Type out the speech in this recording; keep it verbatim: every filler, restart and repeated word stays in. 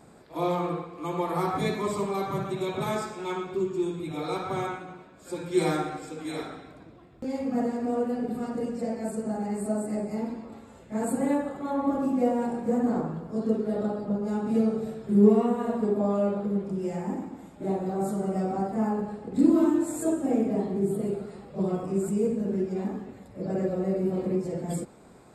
nomor H P nol delapan tiga belas enam tujuh tiga delapan sekian sekian. Kepada Maulana Infanteri Jakarta Sultan S S M M, Kasrem nomor tiga Ganal untuk dapat mengambil dua kupon hadiah yang langsung mendapatkan dua sepeda listrik. Mohon izin tentunya kepada Maulana Infanteri Jakarta.